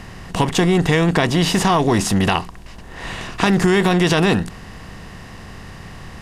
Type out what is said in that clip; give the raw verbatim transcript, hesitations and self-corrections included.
법적인 대응까지 시사하고 있습니다. 한 교회 관계자는